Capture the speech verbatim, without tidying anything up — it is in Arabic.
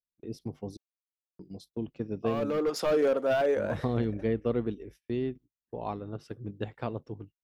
اسمه فظيع، مسطول كده اه، دايما. لا القصير ده، ايوه. اه يوم جاي ضارب الإفيه، فوق على نفسك من الضحك على طول.